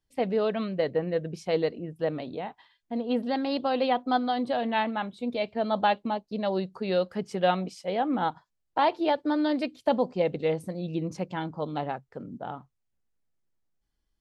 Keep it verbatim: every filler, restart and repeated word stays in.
seviyorum dedin ya da bir şeyler izlemeyi. Hani izlemeyi böyle yatmadan önce önermem. Çünkü ekrana bakmak yine uykuyu kaçıran bir şey ama belki yatmadan önce kitap okuyabilirsin ilgini çeken konular hakkında.